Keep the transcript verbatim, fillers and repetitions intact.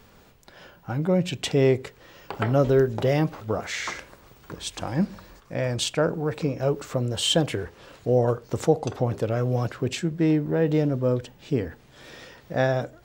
I'm going to take another damp brush this time and start working out from the center, or the focal point that I want, which would be right in about here. Uh,